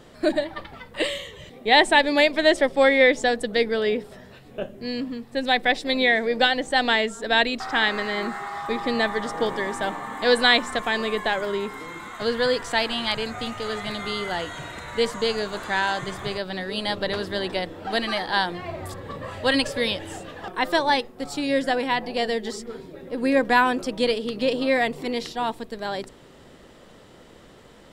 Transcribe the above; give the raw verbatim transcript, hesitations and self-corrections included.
Yes, I've been waiting for this for four years, so it's a big relief. Mm-hmm. Since my freshman year, we've gotten to semis about each time, and then we can never just pull through. So it was nice to finally get that relief. It was really exciting. I didn't think it was going to be like this big of a crowd, this big of an arena, but it was really good. What an, um, what an experience. I felt like the two years that we had together, just we were bound to get it, get here and finish it off with the Valley.